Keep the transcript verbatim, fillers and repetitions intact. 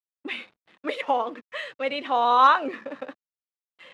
ไม่ ไม่ท้อง ไม่ได้ท้อง